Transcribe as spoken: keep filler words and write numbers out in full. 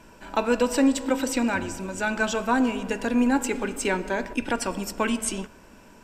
aby docenić profesjonalizm, zaangażowanie i determinację policjantek i pracownic policji.